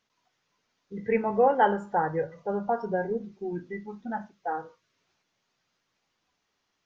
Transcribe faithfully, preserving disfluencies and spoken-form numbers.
Il primo gol allo stadio è stato fatto da Ruud Gul dei Fortuna Sittard.